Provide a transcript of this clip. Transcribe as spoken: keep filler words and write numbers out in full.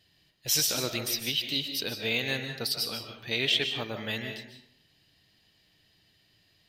Es ist allerdings wichtig zu erwähnen, dass das Europäische Parlament